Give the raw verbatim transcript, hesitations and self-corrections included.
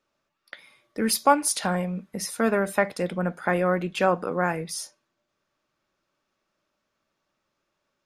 The response time is further affected when a priority job arrives.